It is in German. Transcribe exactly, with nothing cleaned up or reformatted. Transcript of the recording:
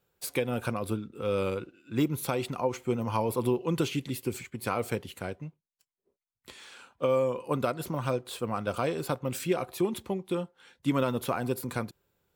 Scanner kann also äh, Lebenszeichen aufspüren im Haus, also unterschiedlichste Spezialfertigkeiten. Äh, und dann ist man halt, wenn man an der Reihe ist, hat man vier Aktionspunkte, die man dann dazu einsetzen kann,